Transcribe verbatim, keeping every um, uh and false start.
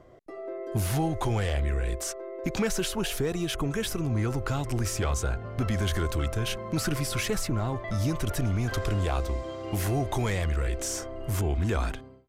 Voo com a Emirates e comece as suas férias com gastronomia local deliciosa, bebidas gratuitas, um serviço excepcional e entretenimento premiado. Voo com a Emirates. Voo melhor.